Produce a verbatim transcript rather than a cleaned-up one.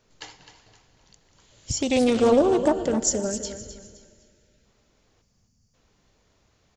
сиреноголовый как танцевать